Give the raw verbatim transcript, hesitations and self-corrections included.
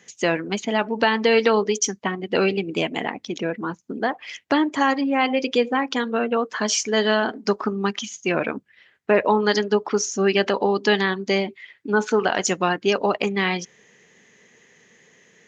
istiyorum. Mesela bu bende öyle olduğu için sende de öyle mi diye merak ediyorum aslında. Ben tarihi yerleri gezerken böyle o taşlara dokunmak istiyorum. Böyle onların dokusu ya da o dönemde nasıl da acaba diye o enerji